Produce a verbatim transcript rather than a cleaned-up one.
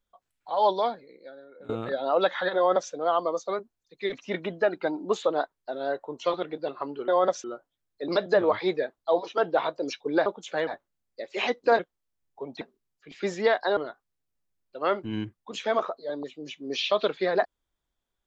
اه والله يعني. اه. يعني اقول لك حاجه، انا وانا في ثانويه عامه مثلا كتير كتير جدا كان. بص انا انا كنت شاطر جدا الحمد لله، وانا في الماده اه. الوحيده او مش ماده حتى، مش كلها ما كنتش فاهمها. يعني في حته كنت في الفيزياء انا ما- تمام، ما امم. كنتش فاهمها خ- يعني مش مش مش شاطر فيها لا،